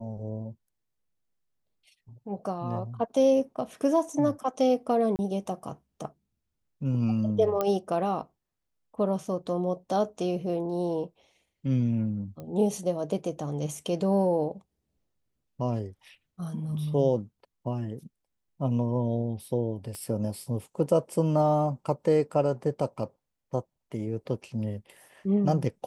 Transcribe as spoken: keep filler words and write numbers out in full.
おなんか、ね。家庭か、複雑な家庭から逃げたかった。うん。でもいいから殺そうと思ったっていうふうにうん。ニュースでは出てたんですけど、はい。あの、そう、はい。あの、そうですよね。その複雑な家庭から出たかったっていう時に、うん。なんで